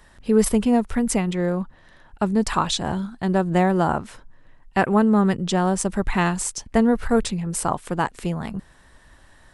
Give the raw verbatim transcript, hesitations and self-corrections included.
He was thinking of Prince Andrew, of Natasha, and of their love, at one moment jealous of her past, then reproaching himself for that feeling.